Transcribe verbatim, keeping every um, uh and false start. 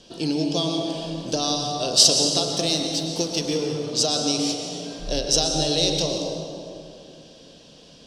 In upam, da se bo ta trend, kot je bil zadnjih, zadnje leto,